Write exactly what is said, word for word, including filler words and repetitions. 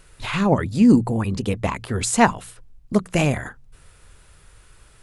How are you going to get back yourself? Look there.